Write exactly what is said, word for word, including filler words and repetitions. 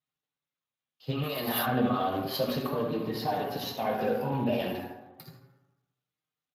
King and Hanuman subsequently decided to start their own band.